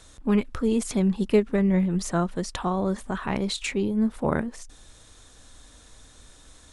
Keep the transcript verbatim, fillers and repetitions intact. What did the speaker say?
When it pleased him, he could render himself as tall as the highest tree in the forest.